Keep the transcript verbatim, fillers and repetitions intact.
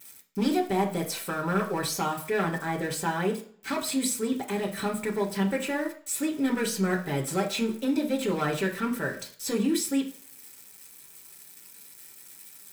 Need a bed that's firmer or softer on either side? Helps you sleep at a comfortable temperature? Sleep Number Smart Beds let you individualize your comfort, so you sleep